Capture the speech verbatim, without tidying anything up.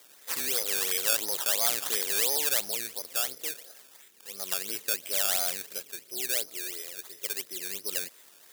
de ver los avances de obra muy importantes, una magnífica infraestructura que el sector vitivinícola